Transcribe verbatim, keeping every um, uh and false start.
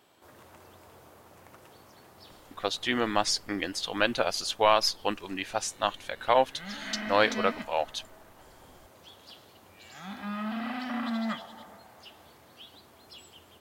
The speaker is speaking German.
Kostüme, Masken, Instrumente, Accessoires rund um die Fastnacht verkauft, neu oder gebraucht.